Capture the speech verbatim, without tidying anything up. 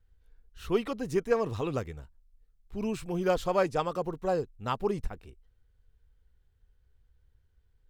সৈকতে যেতে আমার ভালো লাগে না। পুরুষ মহিলা সবাই জামাকাপড় প্রায় না পরেই থাকে।